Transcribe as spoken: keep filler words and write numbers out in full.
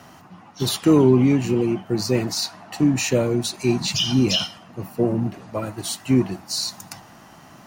The school usually presents two shows each year, performed by the students.